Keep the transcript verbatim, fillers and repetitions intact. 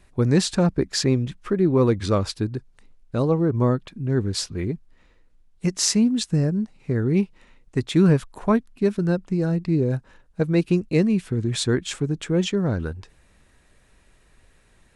When this topic seemed pretty well exhausted, Ella remarked nervously, "It seems then, Harry, that you have quite given up the idea of making any further search for the treasure island."